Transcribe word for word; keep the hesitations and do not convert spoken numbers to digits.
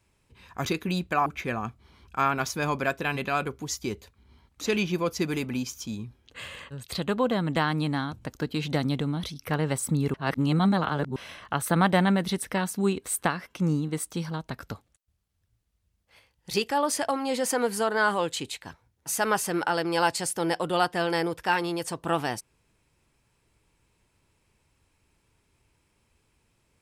A řekl jí pláčela a na svého bratra nedala dopustit. Celý život si byli blízcí. Středobodem Dánina tak totiž Daně doma říkali vesmíru Harně Mamela Alebu. A sama Dana Medřická svůj vztah k ní vystihla takto. Říkalo se o mně, že jsem vzorná holčička. Sama jsem ale měla často neodolatelné nutkání něco provést.